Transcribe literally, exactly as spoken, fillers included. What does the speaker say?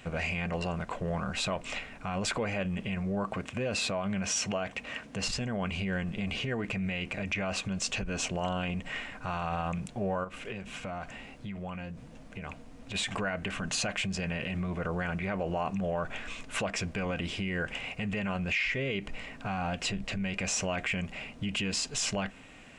the handles on the corner. So uh, let's go ahead and, and work with this. So I'm going to select the center one here, and, and here we can make adjustments to this line, um, or if, if uh, you want to, you know, just grab different sections in it and move it around. You have a lot more flexibility here. And then on the shape, uh, to, to make a selection, you just select